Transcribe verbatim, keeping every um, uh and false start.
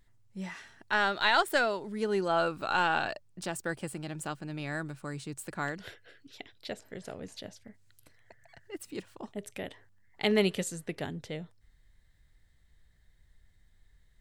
Yeah. Um, I also really love uh, Jesper kissing at himself in the mirror before he shoots the card. Yeah, Jesper is always Jesper. It's beautiful. It's good. And then he kisses the gun, too.